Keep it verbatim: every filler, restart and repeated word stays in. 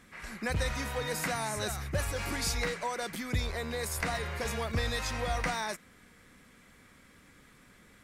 Now thank you for your silence. Let's appreciate all the beauty in this life, cause one minute you arise.